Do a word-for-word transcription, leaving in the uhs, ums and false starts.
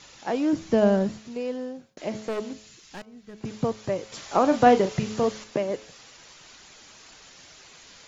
I use the snail essence. I use the pimple patch. I want to buy the pimple patch.